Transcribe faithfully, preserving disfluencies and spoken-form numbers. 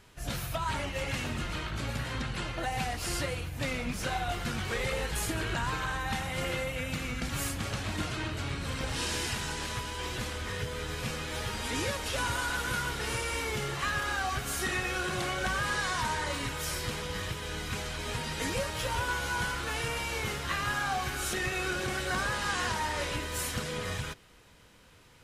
Let's shake things up a bit tonight. You're coming out tonight. You're coming out tonight.